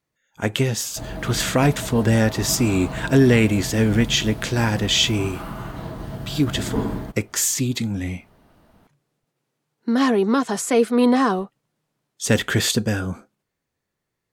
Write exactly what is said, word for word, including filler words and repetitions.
I guess 'twas frightful there to see a lady so richly clad as she, beautiful exceedingly. "Mary, mother, save me now," said Christabel.